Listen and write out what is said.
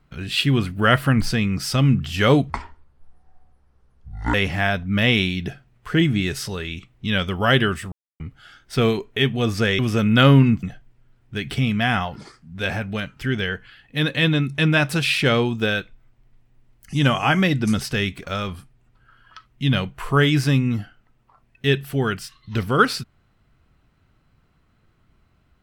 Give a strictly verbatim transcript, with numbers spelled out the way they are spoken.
she was referencing some joke they had made previously, you know, the writer's room. So it was a it was a known that came out that had went through there. And and and that's a show that, you know, I made the mistake of, you know, praising it for its diversity.